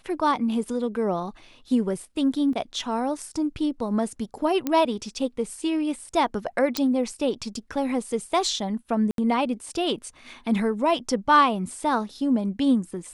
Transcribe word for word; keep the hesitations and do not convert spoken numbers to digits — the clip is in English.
forgotten his little girl. He was thinking that Charleston people must be quite ready to take the serious step of urging their state to declare her secession from the United States and her right to buy and sell human beings as